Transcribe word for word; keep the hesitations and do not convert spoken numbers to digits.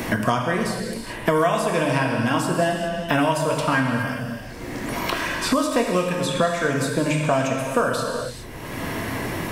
and properties. And we're also going to have a mouse event and also a timer event. So let's take a look at the structure of this finished project first.